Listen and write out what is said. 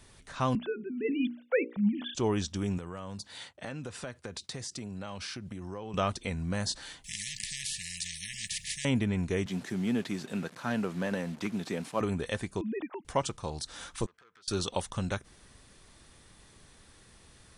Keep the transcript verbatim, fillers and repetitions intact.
counter the many fake news stories doing the rounds and the fact that testing now should be rolled out en masse. Trained in engaging communities in the kind of manner and dignity and following the ethical medical protocols for the purposes of conducting